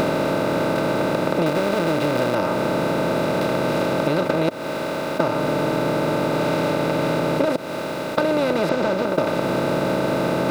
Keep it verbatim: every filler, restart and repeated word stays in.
你跟印度竞争啊？你说你啊？那哪里年你生产这个？